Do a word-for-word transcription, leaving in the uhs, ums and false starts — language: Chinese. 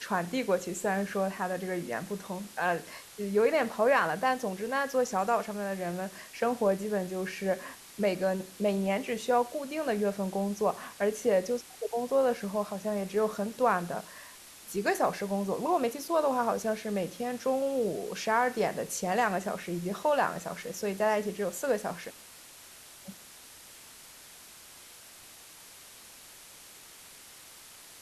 传递过去。虽然说它的这个语言不通，呃，有一点跑远了，但总之呢，做小岛上面的人们生活基本就是每个每年只需要固定的月份工作，而且就算是工作的时候，好像也只有很短的几个小时工作。如果我没记错的话，好像是每天中午十二点的前两个小时以及后两个小时，所以加在一起只有四个小时。